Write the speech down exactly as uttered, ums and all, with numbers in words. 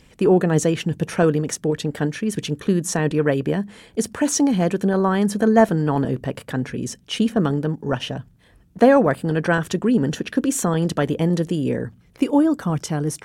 The Organisation of Petroleum Exporting Countries, which includes Saudi Arabia, is pressing ahead with an alliance with eleven non-OPEC countries, chief among them Russia. They are working on a draft agreement which could be signed by the end of the year. The oil cartel is